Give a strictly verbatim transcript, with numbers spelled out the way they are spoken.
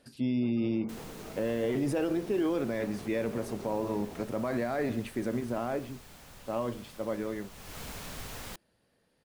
que é, eles eram do interior, né? Eles vieram para São Paulo para trabalhar e a gente fez amizade, tal. A gente trabalhou em